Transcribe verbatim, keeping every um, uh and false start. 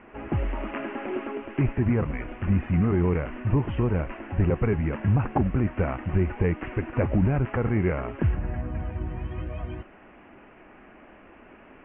Este viernes, diecinueve horas, dos horas de la previa más completa de esta espectacular carrera.